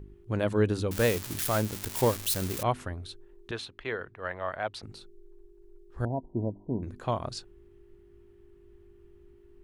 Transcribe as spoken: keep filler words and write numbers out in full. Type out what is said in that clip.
Whenever it is obeyed, we find that the corpse and the offerings disappear during our absence. Perhaps you have seen the cause.